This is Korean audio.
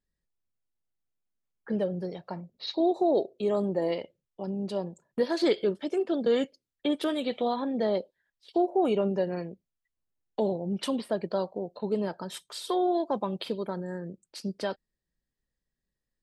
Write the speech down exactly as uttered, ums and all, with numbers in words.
근데 완전 약간 소호 이런 데 완전 근데 사실 여기 패딩턴도 일, 일존이기도 한데 소호 이런 데는 어, 엄청 비싸기도 하고 거기는 약간 숙소가 많기보다는 진짜